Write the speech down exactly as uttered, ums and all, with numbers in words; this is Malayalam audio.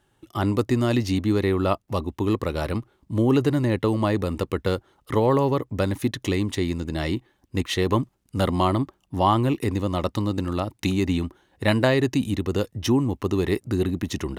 അമ്പത്തിനാല് ജിബി വരെയുള്ള വകുപ്പുകൾ പ്രകാരം മൂലധന നേട്ടവുമായി ബന്ധപ്പെട്ട് റോൾ ഓവർ ബെനഫിറ്റ് ക്ലെയിം ചെയ്യുന്നതിനായി നിക്ഷേപം, നിർമ്മാണം, വാങ്ങൽ എന്നിവ നടത്തുന്നതിനുള്ള തീയ്യതിയും രണ്ടായിരത്തി ഇരുപത് ജൂൺ മുപ്പത് വരെ ദീർഘിപ്പിച്ചിട്ടുണ്ട്.